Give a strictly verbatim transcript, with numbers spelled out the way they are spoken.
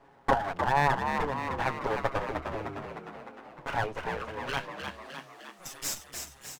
ก่อนหน้าทำตัวปกติคือใครใส่